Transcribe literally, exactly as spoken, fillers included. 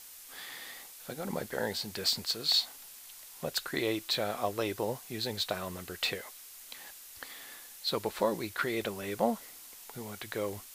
If I go to my bearings and distances, let's create uh, a label using style number two. So before we create a label, we want to go